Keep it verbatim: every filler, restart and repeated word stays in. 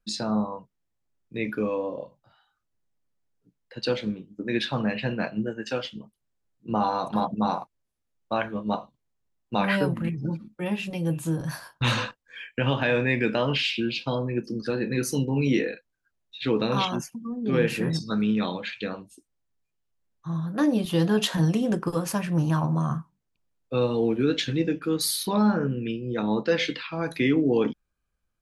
像那个他叫什么名字？那个唱《南山南》的，他叫什么？马马哦，马马什么马马顺。我也不认，我不认识那个字。然后还有那个当时唱那个董小姐那个宋冬野，其实我当时啊，宋冬野是。对很喜欢民谣，是这样子。哦，那你觉得陈粒的歌算是民谣吗？呃，我觉得陈粒的歌算民谣，但是他给我